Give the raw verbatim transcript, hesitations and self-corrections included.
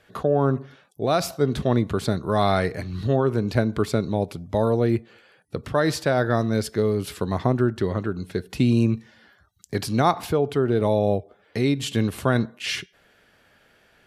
corn, less than twenty percent rye, and more than ten percent malted barley. The price tag on this goes from one hundred to one hundred fifteen. It's not filtered at all, aged in French